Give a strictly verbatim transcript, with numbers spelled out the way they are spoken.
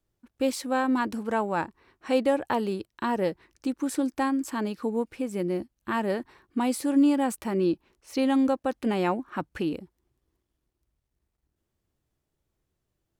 पेशवा माधवरावआ हैदर आली आरो तिपु सुल्तान सानैखौबो फेजेनो आरो माइसुरनि राजधानी श्रीरंगपटनायाव हाबफैयो।